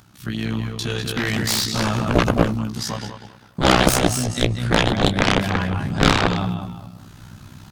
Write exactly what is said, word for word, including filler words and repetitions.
for you to experience uh, more than one this level. Well, this is incredibly gratifying. Um,